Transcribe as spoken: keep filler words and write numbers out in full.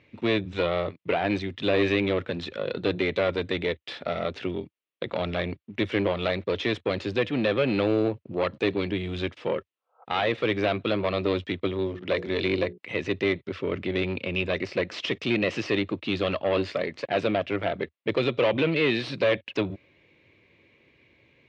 with uh, brands utilizing your cons- uh, the data that they get uh, through like online different online purchase points is that you never know what they're going to use it for. I, for example, am one of those people who like really like hesitate before giving any like it's like strictly necessary cookies on all sites as a matter of habit, because the problem is that the